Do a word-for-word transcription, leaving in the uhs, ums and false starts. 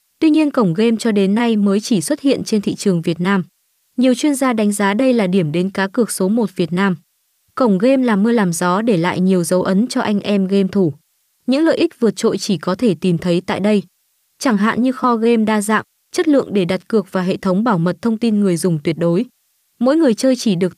Tuy nhiên cổng game cho đến nay mới chỉ xuất hiện trên thị trường Việt Nam. Nhiều chuyên gia đánh giá đây là điểm đến cá cược số một Việt Nam. Cổng game làm mưa làm gió để lại nhiều dấu ấn cho anh em game thủ. Những lợi ích vượt trội chỉ có thể tìm thấy tại đây. Chẳng hạn như kho game đa dạng, chất lượng để đặt cược và hệ thống bảo mật thông tin người dùng tuyệt đối. Mỗi người chơi chỉ được